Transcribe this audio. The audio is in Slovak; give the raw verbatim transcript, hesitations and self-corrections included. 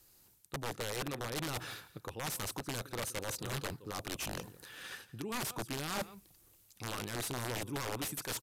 To bola teda jedna, bola jedna ako hlasná skupina, ktorá sa vlastne o tom zápričinila. Druhá skupina, ja by som nazval druhá lobistická